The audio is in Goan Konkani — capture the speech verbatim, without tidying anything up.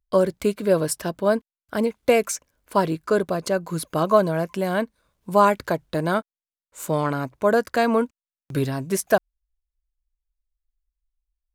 अर्थीक वेवस्थापन आनी टॅक्स फारीक करपाच्या घुसपा गोंदळांतल्यान वाट काडटना फोंणात पडत काय म्हूण भिरांत दिसता.